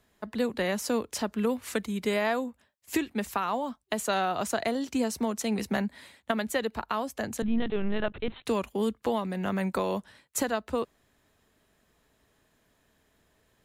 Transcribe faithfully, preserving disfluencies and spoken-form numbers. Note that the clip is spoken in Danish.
jeg blev, da jeg så Tableau, fordi det er jo fyldt med farver, altså, og så alle de her små ting, hvis man, når man ser det på afstand, så ligner det jo netop et stort rodet bord, men når man går tættere på,